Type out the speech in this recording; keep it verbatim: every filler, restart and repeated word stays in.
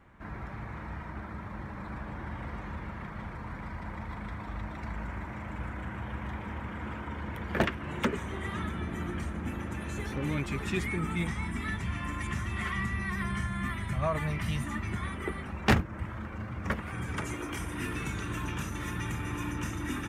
Салончик чистенький, гарненький.